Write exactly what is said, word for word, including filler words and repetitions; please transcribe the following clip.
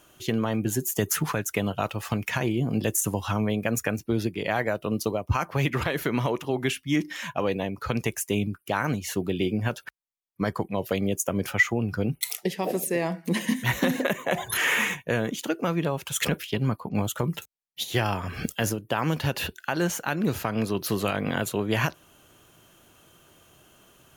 in meinem Besitz der Zufallsgenerator von Kai und letzte Woche haben wir ihn ganz, ganz böse geärgert und sogar Parkway Drive im Outro gespielt, aber in einem Kontext, der ihm gar nicht so gelegen hat. Mal gucken, ob wir ihn jetzt damit verschonen können. Ich hoffe es sehr. Ich drücke mal wieder auf das Knöpfchen, mal gucken, was kommt. Ja, also damit hat alles angefangen sozusagen. Also wir hatten